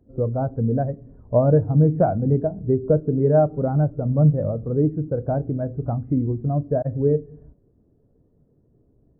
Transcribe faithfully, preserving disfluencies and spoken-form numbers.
स्वकाश से मिला है और हमेशा मिलेगा। देवकर से मेरा पुराना संबंध है और प्रदेश सरकार की महत्वाकांक्षी योजनाओं से आए हुए